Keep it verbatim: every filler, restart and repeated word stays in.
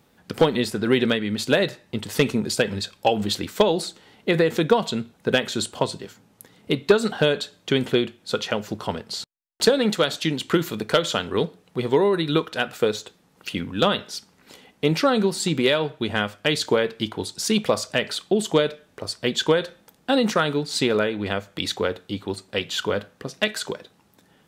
The point is that the reader may be misled into thinking the statement is obviously false if they had forgotten that X was positive. It doesn't hurt to include such helpful comments. Turning to our student's proof of the cosine rule, we have already looked at the first few lines. In triangle C B L, we have a squared equals c plus x all squared plus h squared, and in triangle C L A, we have b squared equals h squared plus x squared.